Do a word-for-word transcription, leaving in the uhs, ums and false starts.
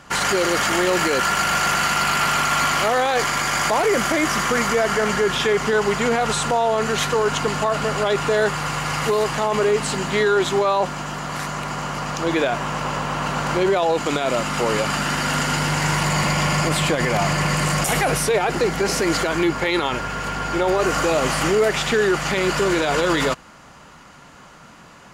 Good, looks real good. All right, body and paint's in pretty goddamn good shape here. We do have a small under storage compartment right there. We'll accommodate some gear as well. Look at that. Maybe I'll open that up for you. Let's check it out. I gotta say, I think this thing's got new paint on it. You know what? It does. New exterior paint. Look at that. There we go.